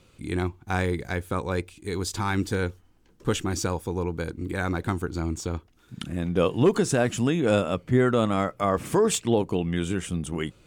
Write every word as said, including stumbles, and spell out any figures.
You know, I, I felt like it was time to push myself a little bit and get out of my comfort zone. So, and uh, Lucas actually uh, appeared on our, our first local Musicians Week